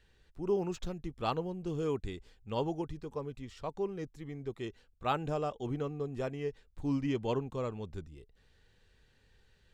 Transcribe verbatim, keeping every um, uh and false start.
পুরো অনুষ্ঠানটি প্রাণবন্ত হয়ে ওঠে নবগঠিত কমিটির সকল নেতৃবৃন্দকে প্রাণঢালা অভিনন্দন জানিয়ে ফুল দিয়ে বরণ করার মধ্য দিয়ে